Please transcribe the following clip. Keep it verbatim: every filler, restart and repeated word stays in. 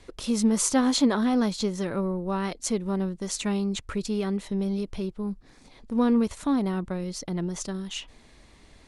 His moustache and eyelashes are all white, said one of the strange, pretty, unfamiliar people, the one with fine eyebrows and a moustache.